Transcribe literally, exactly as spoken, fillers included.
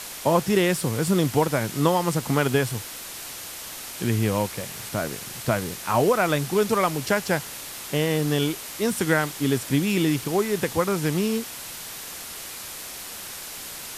Oh, tire eso, eso no importa, no vamos a comer de eso. Y dije, ok, está bien, está bien. Ahora la encuentro a la muchacha en el Instagram y le escribí y le dije, oye, ¿te acuerdas de mí?